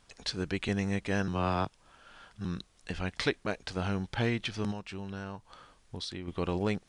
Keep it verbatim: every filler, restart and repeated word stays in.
to the beginning again. If I click back to the home page of the module now, we'll see we've got a link